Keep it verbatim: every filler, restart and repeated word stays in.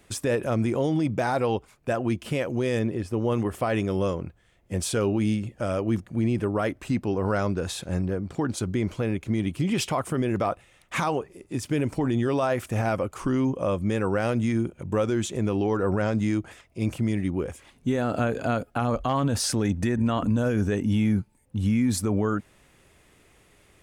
that um, the only battle that we can't win is the one we're fighting alone. And so we uh, we we need the right people around us, and the importance of being planted in a community. Can you just talk for a minute about how it's been important in your life to have a crew of men around you, brothers in the Lord around you in community with? Yeah, I, I, I honestly did not know that you use the word